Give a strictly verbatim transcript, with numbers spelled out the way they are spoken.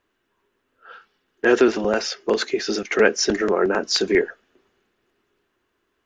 Nevertheless, most cases of Tourette syndrome are not severe.